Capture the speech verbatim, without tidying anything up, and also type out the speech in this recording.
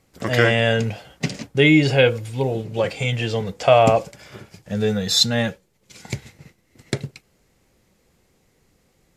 Okay. And these have little like hinges on the top, and then they snap